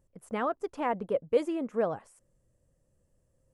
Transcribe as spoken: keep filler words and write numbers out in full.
It's now up to Tad to get busy and drill us.